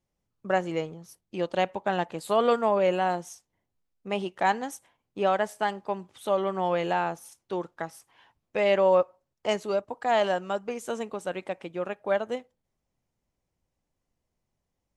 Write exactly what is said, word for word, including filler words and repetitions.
brasileñas y otra época en la que solo novelas mexicanas y ahora están con solo novelas turcas. Pero en su época de las más vistas en Costa Rica que yo recuerde,